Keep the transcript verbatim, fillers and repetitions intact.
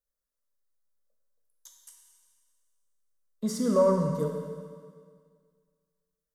isi ụlọ ọrụ nke